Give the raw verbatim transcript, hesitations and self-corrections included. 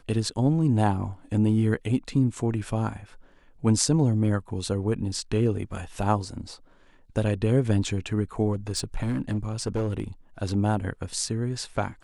It is only now, in the year eighteen forty-five, when similar miracles are witnessed daily by thousands, that I dare venture to record this apparent impossibility as a matter of serious fact.